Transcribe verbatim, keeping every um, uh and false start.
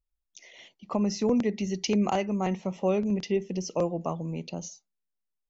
Die Kommission wird diese Themen allgemein verfolgen, mit Hilfe des Eurobarometers.